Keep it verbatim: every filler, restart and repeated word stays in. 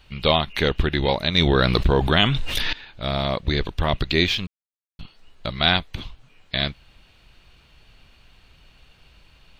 dock uh, pretty well anywhere in the program. Uh, we have a propagation, a map, and